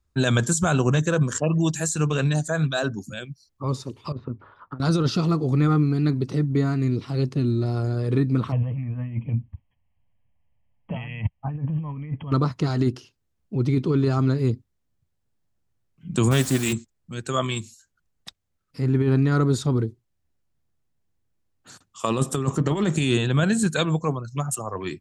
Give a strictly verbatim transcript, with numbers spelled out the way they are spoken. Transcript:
لما تسمع الاغنيه كده بمخارجه وتحس ان هو بيغنيها فعلا بقلبه، فاهم؟ حصل حصل. انا عايز ارشح لك اغنيه بقى، بما انك بتحب يعني الحاجات ال- الريتم الحزيني زي كده. ايه؟ عايزك تسمع اغنيه وانا بحكي عليكي، وتيجي تقول لي عامله ايه. دي اغنيتي دي تبع مين؟ اللي بيغنيها رامي صبري. خلاص، طب لو كنت بقول لك ايه، لما ننزل نتقابل بكره ما نسمعها في العربيه.